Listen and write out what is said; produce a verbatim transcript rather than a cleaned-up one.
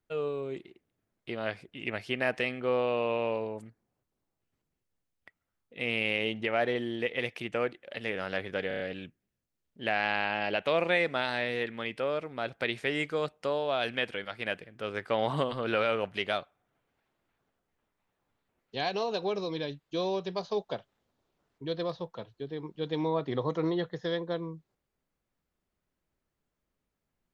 Uy, ima- imagina, tengo eh, llevar el, el escritorio, el, no, el escritorio, el, la, la torre, más el monitor, más los periféricos, todo al metro, imagínate. Entonces, como lo veo complicado. Ya, no, de acuerdo, mira, yo te paso a buscar. Yo te paso a buscar. Yo te, yo te muevo a ti. Los otros niños que se vengan